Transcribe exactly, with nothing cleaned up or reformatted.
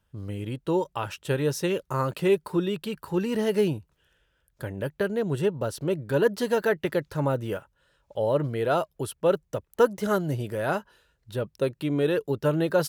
मेरी तो आश्चर्य से आँखें खुली की खुली रह गईं। कंडक्टर ने मुझे बस में गलत जगह का टिकट थमा दिया और मेरा उस पर तब तक ध्यान नहीं गया जब तक कि मेरे उतरने का